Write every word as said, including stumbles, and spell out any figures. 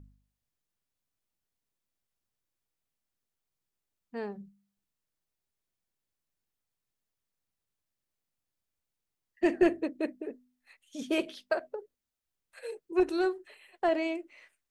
हाँ। ये क्या मतलब? अरे